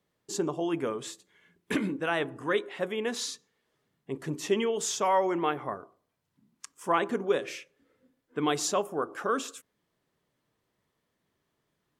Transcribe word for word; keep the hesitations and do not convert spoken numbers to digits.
in the Holy Ghost, that I have great heaviness and continual sorrow in my heart. For I could wish that myself were accursed